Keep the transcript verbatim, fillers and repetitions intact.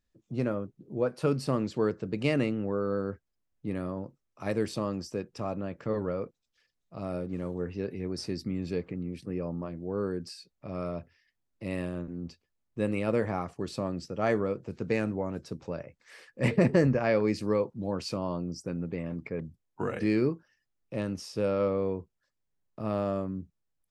you know, what Toad songs were at the beginning were, you know, either songs that Todd and I co-wrote, uh, you know, where he, it was his music and usually all my words. Uh, and then the other half were songs that I wrote that the band wanted to play. And I always wrote more songs than the band could right. do. And so, um,